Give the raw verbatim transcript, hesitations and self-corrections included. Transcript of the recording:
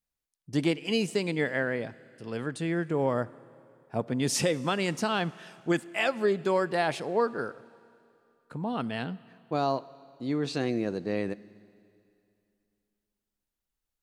to get anything in your area delivered to your door, helping you save money and time with every DoorDash order. Come on, man. Well, you were saying the other day that